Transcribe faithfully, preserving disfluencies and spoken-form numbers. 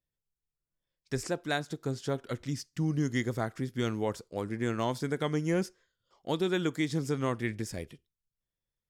Tesla plans to construct at least two new gigafactories beyond what's already announced in the coming years, although their locations are not yet decided.